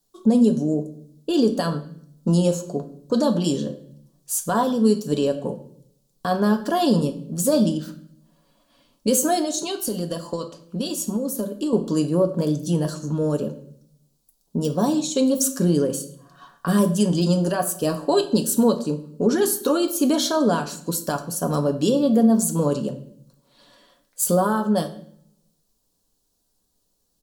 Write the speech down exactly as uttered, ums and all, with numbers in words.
на Неву или там Невку, куда ближе, сваливают в реку, а на окраине в залив. Весной начнется ледоход, весь мусор и уплывет на льдинах в море. Нева еще не вскрылась, а один ленинградский охотник, смотрим, уже строит себе шалаш в кустах у самого берега на взморье. Славно!